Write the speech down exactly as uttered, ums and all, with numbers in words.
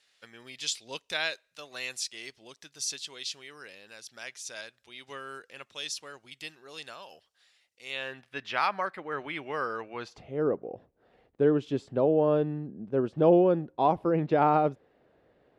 I mean, we just looked at the landscape, looked at the situation we were in. As Meg said, we were in a place where we didn't really know. And the job market where we were was terrible. There was just no one, there was no one offering jobs.